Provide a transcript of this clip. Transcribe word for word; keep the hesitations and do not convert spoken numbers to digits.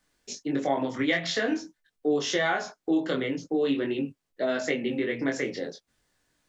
in the form of reactions or shares or comments or even in uh, sending direct messages.